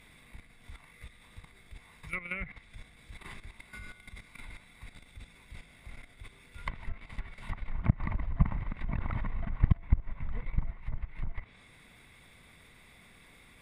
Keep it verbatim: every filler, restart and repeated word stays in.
He's over there.